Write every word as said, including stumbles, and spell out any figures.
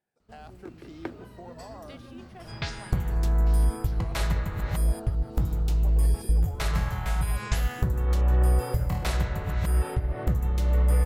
After P, before R. Does she trust